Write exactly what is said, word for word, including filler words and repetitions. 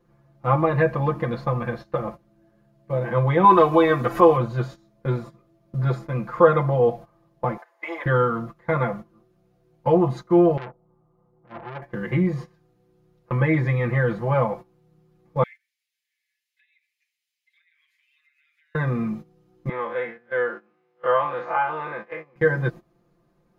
I might have to look into some of his stuff. But and we all know William Dafoe is just is this incredible, like, theater kind of old school actor. He's amazing in here as well. Like, and you know they they're they're on this island and taking care of this